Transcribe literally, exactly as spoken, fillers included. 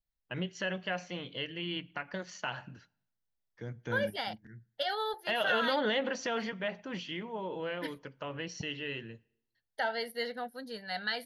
Mas me disseram que assim, ele tá cansado cantando, Pois é, entendeu? eu ouvi Eu, eu falar, não lembro se é o Gilberto Gil ou, ou é outro, talvez seja ele. talvez esteja confundindo, né? Mas